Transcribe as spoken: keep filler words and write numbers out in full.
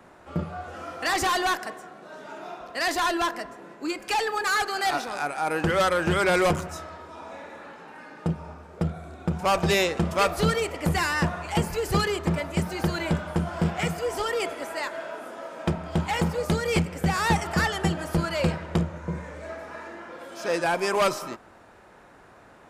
رجع الوقت رجع الوقت ويتكلموا نعاودوا نرجعوا. ارجعوا ارجعوا لها الوقت. تفضلي تفضلي. سوريتك الساعة، استوي سوريتك انت، استوي سوريتك استوي سوريتك الساعة، استوي سوريتك الساعة، اتعلم البس سورية. سيد عبير وصلي.